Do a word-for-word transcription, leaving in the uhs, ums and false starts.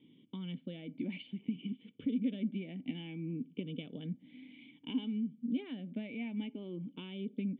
honestly, I do actually think it's a pretty good idea, and I'm going to get one. Um, yeah, but yeah, Michael, I think